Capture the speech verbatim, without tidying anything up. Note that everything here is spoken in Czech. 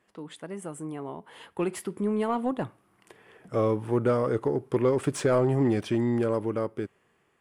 To už tady zaznělo. Kolik stupňů měla voda? Voda, jako podle oficiálního měření, měla voda pět.